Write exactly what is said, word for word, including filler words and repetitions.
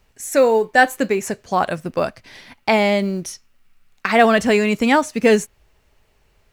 So that's the basic plot of the book. And I don't want to tell you anything else because